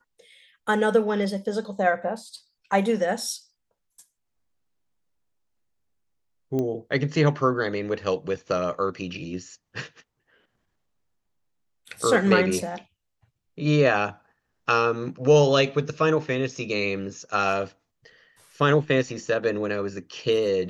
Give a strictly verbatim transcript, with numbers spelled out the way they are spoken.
Another one is a physical therapist. I do this. Cool. I can see how programming would help with uh, R P Gs. Certain maybe. mindset. Yeah. Um, well, like with the Final Fantasy games, uh, Final Fantasy seven, when I was a kid,